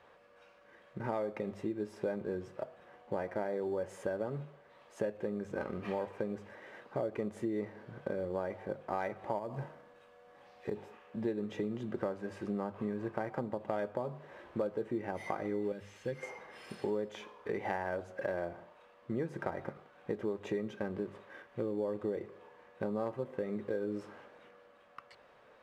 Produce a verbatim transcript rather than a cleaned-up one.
How you can see this friend is uh, like i O S seven settings and more things. How you can see uh, like uh, iPod, it didn't change because this is not music icon but iPod. But if you have i O S six, which has a music icon, it will change and it will work great. Another thing is